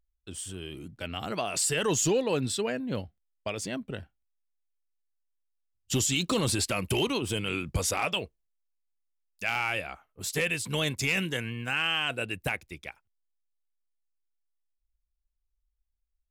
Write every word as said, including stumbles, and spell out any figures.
ganar va a cero solo en sueño, para siempre. Sus íconos están todos en el pasado. Ya, ya, ustedes no entienden nada de táctica.